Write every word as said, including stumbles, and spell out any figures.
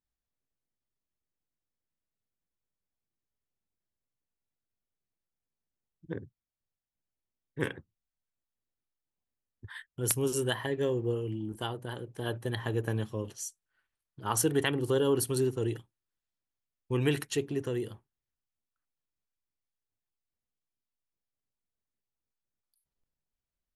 السموزي ده حاجة والبتاع بتاع بتاع التاني حاجة تانية خالص. العصير بيتعمل بطريقة والسموزي ليه طريقة، والميلك تشيك ليه طريقة.